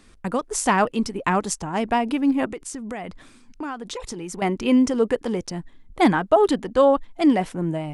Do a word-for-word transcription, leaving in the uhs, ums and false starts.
I got the sow into the outer sty by giving her bits of bread, while the Jetterleys went in to look at the litter. Then I bolted the door and left them there.